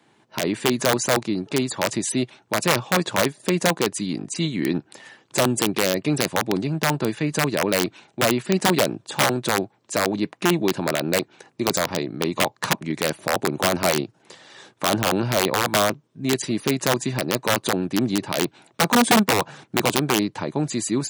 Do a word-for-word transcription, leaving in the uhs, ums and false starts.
喺非洲修建基礎設施或者係開採非洲嘅自然資源。真正嘅經濟夥伴應當對非洲有利，為非洲人創造就業機會同埋能力。呢個就係美國給予嘅夥伴關係。反恐係奧巴馬呢一次非洲之行一個重點議題。白宮宣布，美國準備提供至少